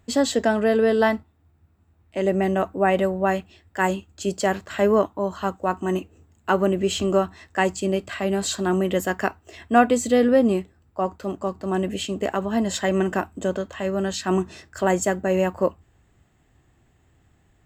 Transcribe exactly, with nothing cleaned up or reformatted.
Isa shikang railway line elemento wide wide kai chichar thaiwo o hakwak mani aboni bisingo kai chini thaino sonami rejaka North East Railway ni kokthum koktomani bisingte abohaina saimanka joto thaibono samung khlaijak baiyako